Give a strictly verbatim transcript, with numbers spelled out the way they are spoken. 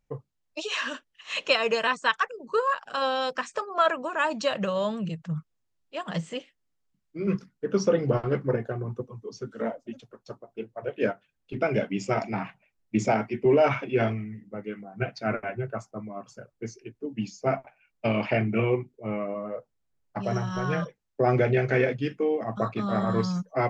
Iya, kayak ada rasa kan gue eh, customer, gue raja dong gitu. Ya nggak sih? Hmm, itu sering banget mereka nuntut untuk segera dicepet-cepetin. Padahal ya kita nggak bisa. Nah, di saat itulah yang bagaimana caranya customer service itu bisa uh, handle uh, apa namanya Ya, pelanggan yang kayak gitu. Apa kita harus heeh. uh,